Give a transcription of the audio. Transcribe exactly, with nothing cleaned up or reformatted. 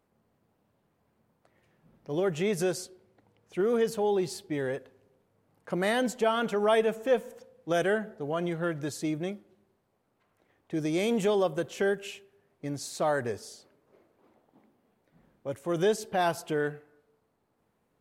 The Lord Jesus, through His Holy Spirit, commands John to write a fifth letter, the one you heard this evening, to the angel of the church in Sardis. But for this pastor,